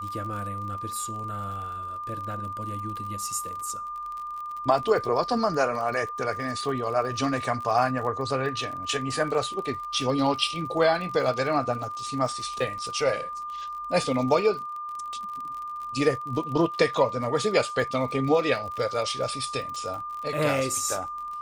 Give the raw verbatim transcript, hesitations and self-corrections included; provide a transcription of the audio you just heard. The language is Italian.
di chiamare una persona per dare un po' di aiuto e di assistenza. Ma tu hai provato a mandare una lettera, che ne so io, alla regione Campania, qualcosa del genere? Cioè, mi sembra assurdo che ci vogliono cinque anni per avere una dannatissima assistenza. Cioè, adesso non voglio dire b- brutte cose, ma questi vi aspettano che muoriamo per darci l'assistenza. E Eh, s- caspita.